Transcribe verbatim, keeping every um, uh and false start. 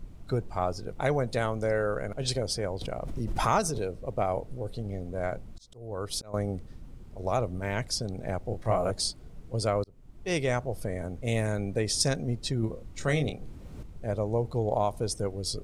good positive. I went down there and I just got a sales job. The positive about working in that store selling a lot of Macs and Apple products was I was a big Apple fan, and they sent me to training at a local office that was